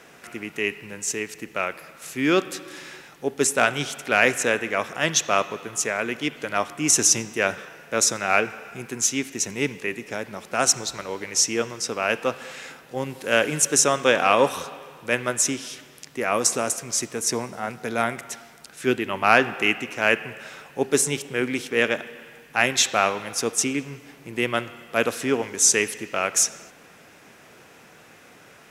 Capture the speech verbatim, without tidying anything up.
Aktivitäten den Safety Bug führt, ob es da nicht gleichzeitig auch Einsparpotenziale gibt, denn auch diese sind ja personalintensiv, diese Nebentätigkeiten, auch das muss man organisieren und so weiter. Und äh, insbesondere auch, wenn man sich die Auslastungssituation anbelangt für die normalen Tätigkeiten, ob es nicht möglich wäre, Einsparungen zu erzielen, indem man bei der Führung des Safety Bugs